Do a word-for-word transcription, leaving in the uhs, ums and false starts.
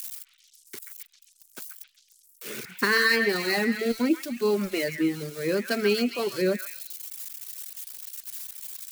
Ai, não, é muito bom mesmo, Lu. Eu também, co- eu